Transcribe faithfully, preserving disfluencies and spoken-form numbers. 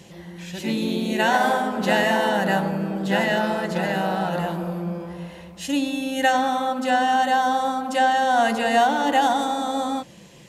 Shri Ram Jaya Ram Jaya Jaya Ram. Shri Ram Jaya Ram Jaya Jaya Ram.